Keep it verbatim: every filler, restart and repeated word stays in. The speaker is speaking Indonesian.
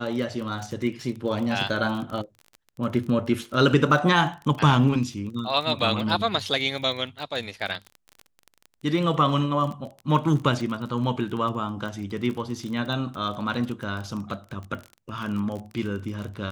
iya sih Mas. Jadi kesibukannya Nah, sekarang eh, modif-modif, eh, lebih tepatnya ngebangun sih, nge- oh ngebangun ngebangun apa mobil. Mas? Lagi ngebangun apa ini sekarang? Jadi ngebangun nge- Motuba sih Mas, atau mobil tua bangka sih. Jadi posisinya kan eh, kemarin juga sempat dapat bahan mobil di harga